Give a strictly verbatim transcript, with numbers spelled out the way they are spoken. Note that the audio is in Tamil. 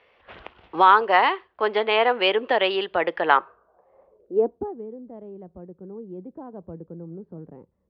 வாங்க கொஞ்ச நேரம் வெறும் தரையில் படுக்கலாம். எப்போ வெறும் தரையில் படுக்கணும், எதுக்காக படுக்கணும்னு சொல்கிறேன்.